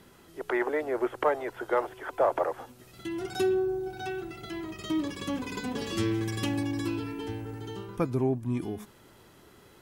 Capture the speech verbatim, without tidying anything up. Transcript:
и появление в Испании цыганских таборов. Подробнее о